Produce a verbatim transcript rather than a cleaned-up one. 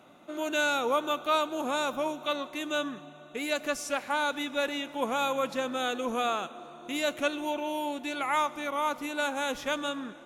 أمنا ومقامها فوق القمم، هي كالسحاب بريقها وجمالها، هي كالورود العاطرات لها شمم.